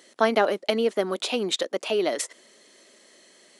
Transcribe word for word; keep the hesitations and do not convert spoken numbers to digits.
Find out if any of them were changed at the tailor's.